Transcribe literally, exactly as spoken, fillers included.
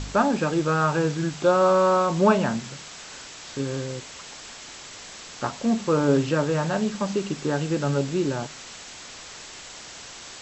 pas, j'arrive à un résultat moyen. Par contre, euh, j'avais un ami français qui était arrivé dans notre ville à